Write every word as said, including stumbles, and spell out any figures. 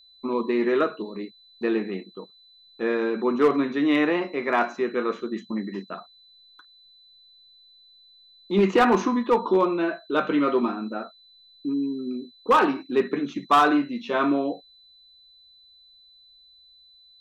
uno dei relatori dell'evento. Eh, buongiorno ingegnere e grazie per la sua disponibilità. Iniziamo subito con la prima domanda. Mm, quali le principali, diciamo,